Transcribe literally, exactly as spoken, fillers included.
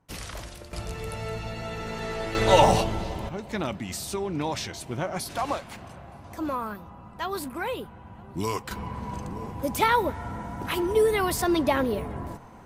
Oh! How can I be so nauseous without a stomach? Come on, that was great. Look. The tower! I knew there was something down here.